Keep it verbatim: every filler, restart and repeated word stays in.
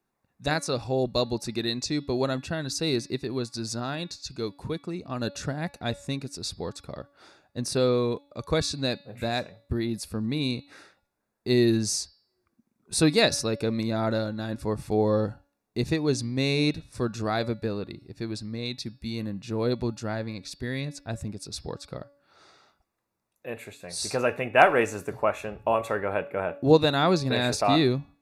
That's a whole bubble to get into, but what I'm trying to say is if it was designed to go quickly on a track, I think it's a sports car. And so a question that that breeds for me is, so yes, like a Miata nine forty-four, if it was made for drivability, if it was made to be an enjoyable driving experience, I think it's a sports car. Interesting, because I think that raises the question. Oh, I'm sorry. Go ahead. Go ahead. Well, then I was going to ask you,